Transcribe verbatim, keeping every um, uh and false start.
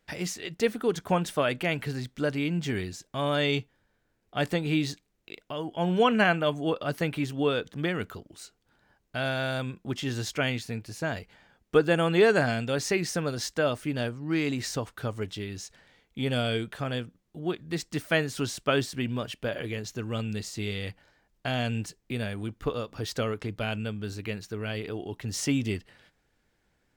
It's difficult to quantify, again, because of his bloody injuries. I I think he's... On one hand, I've, I think he's worked miracles, um, which is a strange thing to say. But then on the other hand, I see some of the stuff, you know, really soft coverages, you know, kind of... This defence was supposed to be much better against the run this year. And, you know, we put up historically bad numbers against the Raiders, or conceded